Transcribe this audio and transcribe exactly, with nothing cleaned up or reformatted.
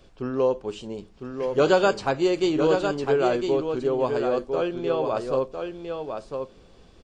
둘러보시니 둘러 여자가 자기에게 이루어진 일을 알고 두려워하여 떨며 와서 떨며 와서